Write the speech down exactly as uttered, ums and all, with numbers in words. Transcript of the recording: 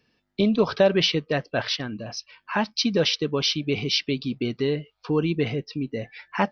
این دختر به شدت بخشنده است. هر چی داشته باشی بهش بگی بده، فوری بهت میده. حتی